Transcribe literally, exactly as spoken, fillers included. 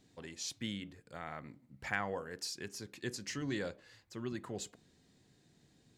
speed, um, power. It's it's a it's a truly a it's a really cool sport.